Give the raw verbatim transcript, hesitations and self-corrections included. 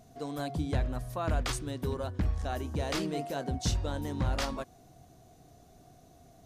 دونن که یک نفر ادش میدوره خریگری میکردم چی بانه مرم